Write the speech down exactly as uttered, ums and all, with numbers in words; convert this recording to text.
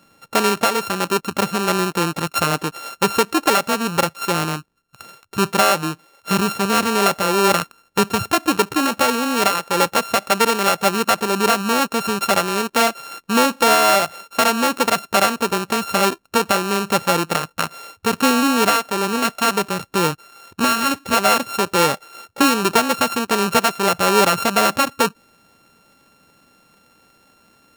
con il quale siamo tutti profondamente intrecciati, e se tu con la tua vibrazione ti trovi a risuonare nella paura e ti aspetti che prima o poi un miracolo possa accadere nella tua vita, te lo dirò molto sinceramente, molto, sarò molto trasparente con te, sei totalmente fuori tratta, perché il miracolo non accade per te, ma attraverso te. Quindi quando sei sintonizzata sulla paura, se dalla parte